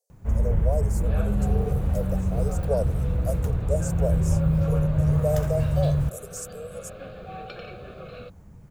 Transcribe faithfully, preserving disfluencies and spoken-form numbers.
And a wide assortment of jewelry of the highest quality at the best price. Go to blue nile dot com and experience